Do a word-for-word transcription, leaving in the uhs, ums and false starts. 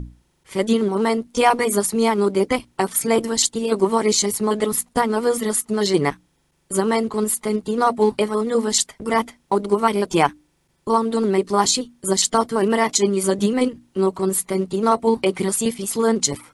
В един момент тя бе засмяно дете, а в следващия говореше с мъдростта на възрастна жена. За мен Константинопол е вълнуващ град, отговаря тя. Лондон ме плаши, защото е мрачен и задимен, но Константинопол е красив и слънчев.